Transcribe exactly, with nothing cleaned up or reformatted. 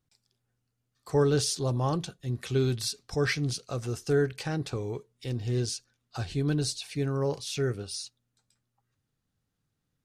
Corliss-Lamont includes portions of the third canto in his "A Humanist Funeral Service".